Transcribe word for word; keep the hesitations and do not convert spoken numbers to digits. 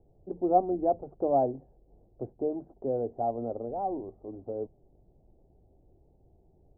De posar menjar pels cavalls, pels temps que deixaven els regalos, els de